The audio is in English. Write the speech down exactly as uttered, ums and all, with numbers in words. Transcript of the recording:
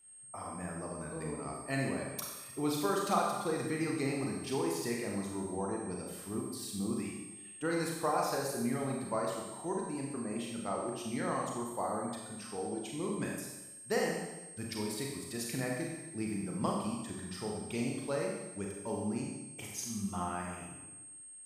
Oh man, loving that thing went off. Anyway, it was first taught to play the video game with a joystick and was rewarded with a fruit smoothie. During this process, the Neuralink device recorded the information about which neurons were firing to control which movements. Then, the joystick was disconnected, leaving the monkey to control the gameplay with only its mind.